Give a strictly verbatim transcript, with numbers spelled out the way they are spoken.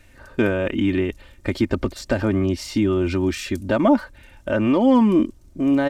или какие-то потусторонние силы, живущие в домах, но,